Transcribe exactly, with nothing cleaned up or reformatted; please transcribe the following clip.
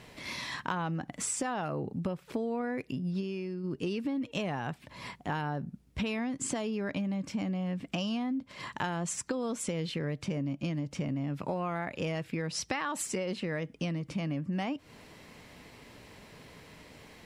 Um, so before you, even if uh, parents say you're inattentive and uh, school says you're atten- inattentive, or if your spouse says you're inattentive, make